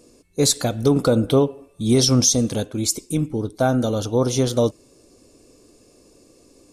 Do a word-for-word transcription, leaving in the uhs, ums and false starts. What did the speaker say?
És cap d'un cantó i és un centre turístic important de les Gorges del Ter.